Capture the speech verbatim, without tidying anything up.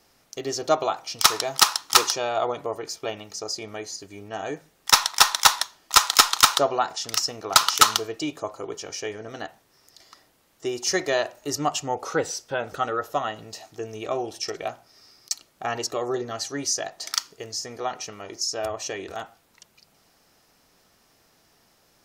It is a double action trigger, which uh, I won't bother explaining because I assume most of you know. Double action, single action with a decocker, which I'll show you in a minute. The trigger is much more crisp and kind of refined than the old trigger, and it's got a really nice reset in single action mode, so I'll show you that.